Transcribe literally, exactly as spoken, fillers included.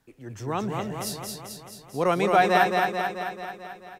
Your drum heads. What do I mean by that?